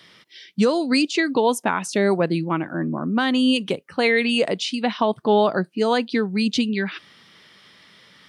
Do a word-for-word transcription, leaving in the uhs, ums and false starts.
You'll reach your goals faster, whether you want to earn more money, get clarity, achieve a health goal, or feel like you're reaching your